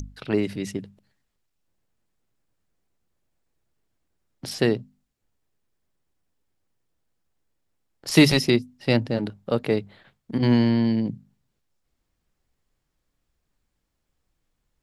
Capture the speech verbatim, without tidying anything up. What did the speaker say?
Re difícil. Sí, sí, sí, sí, sí, entiendo. Ok. Mm,